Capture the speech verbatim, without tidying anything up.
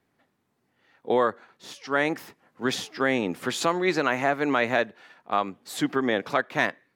Or strength restrained. For some reason, I have in my head um, Superman, Clark Kent.